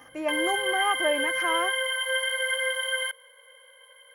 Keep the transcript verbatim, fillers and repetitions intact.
เตียงนุ่มมากเลยนะคะ